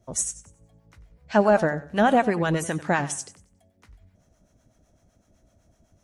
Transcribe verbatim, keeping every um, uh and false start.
However, not everyone is impressed.